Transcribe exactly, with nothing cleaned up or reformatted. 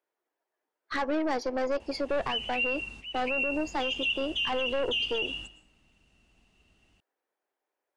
হাবিৰ মাজে মাজে কিছুদূৰ আগবাঢ়ি মানুহ দুনু চাই চিতি আলিলৈ উঠিল।